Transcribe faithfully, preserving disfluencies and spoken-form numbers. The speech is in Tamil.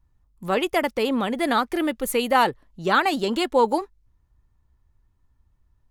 வழித்தடத்தை மனிதன் ஆக்கிரமிப்பு செய்தால் யானை எங்கே போகும்?